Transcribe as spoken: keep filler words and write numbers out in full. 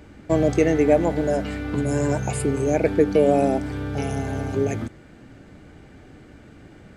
No, no tienen, digamos, una, una afinidad respecto a, a la